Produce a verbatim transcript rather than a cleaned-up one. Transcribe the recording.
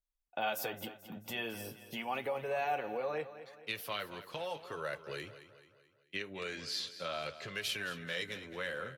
Uh, so do, does, do you want to go into that, or Willie? If I recall correctly, it was uh, Commissioner Megan Ware